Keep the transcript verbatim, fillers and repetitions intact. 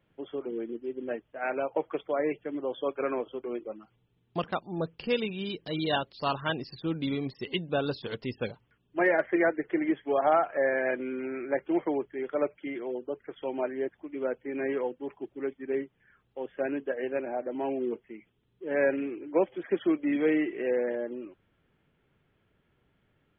usoo dhaweeyay biidilaahi taala qof kasto ay kamid oo soo garan oo soo dhaweyn doona marka ma keligii ayaa tusaalahaan isa soo dhiibay mise cid baa la socotay isaga maya asiga hadda keligiis buu ahaa laakiin wuxuu watay qalabkii oo dadka Soomaaliyeed ku dhibaateynay oo duurka kula jiray oo saanida ciidan ah dhamaan wuu watay goobta iska soo dhiibay